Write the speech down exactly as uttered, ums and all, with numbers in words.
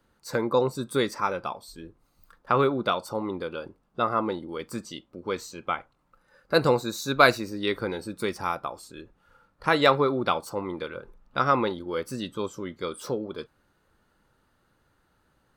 成功是最差的导师，他会误导聪明的人，让他们以为自己不会失败。但同时，失败其实也可能是最差的导师，他一样会误导聪明的人，让他们以为自己做出一个错误的。